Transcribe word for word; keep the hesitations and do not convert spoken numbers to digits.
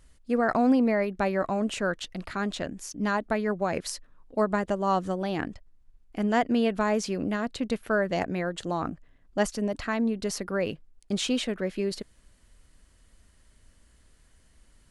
You are only married by your own church and conscience, not by your wife's or by the law of the land. And let me advise you not to defer that marriage long, lest in the time you disagree, and she should refuse to